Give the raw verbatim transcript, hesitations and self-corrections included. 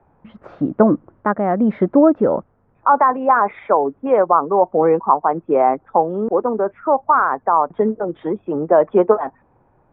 启动大概要历时多久？澳大利亚首届网络红人狂欢节从活动的策划到真正执行的阶段